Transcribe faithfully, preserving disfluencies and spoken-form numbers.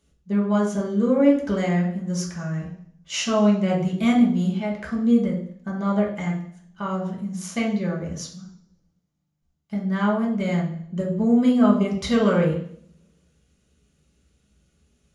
There was a lurid glare in the sky, showing that the enemy had committed another act of incendiarism, and now and then the booming of artillery